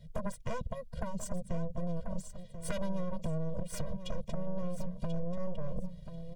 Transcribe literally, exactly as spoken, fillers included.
There was ever crisis in believers, setting out again in search after a night of vain wandering.